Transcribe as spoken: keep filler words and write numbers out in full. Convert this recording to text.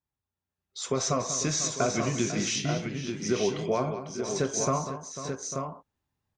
soixante-six avenue de Vichy, zéro trois, sept cents, sept cents